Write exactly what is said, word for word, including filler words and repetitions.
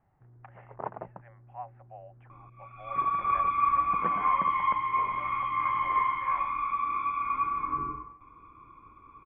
It is impossible to avoid